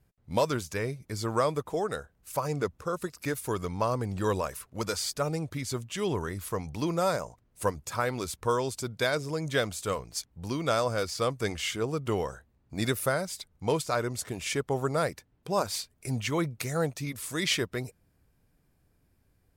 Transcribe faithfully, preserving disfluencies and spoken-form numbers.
Mother's Day is around the corner. Find the perfect gift for the mom in your life with a stunning piece of jewelry from Blue Nile. From timeless pearls to dazzling gemstones, Blue Nile has something she'll adore. Need it fast? Most items can ship overnight. Plus, enjoy guaranteed free shipping